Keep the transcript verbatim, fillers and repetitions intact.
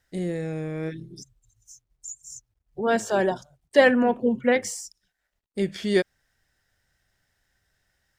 Et heu, ouais, ça a l'air tellement complexe et puis, heu